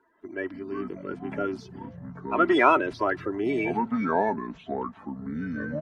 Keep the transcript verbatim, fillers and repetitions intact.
maybe leave them with, because I'm gonna be honest, like for me, I'm gonna be honest, like for me,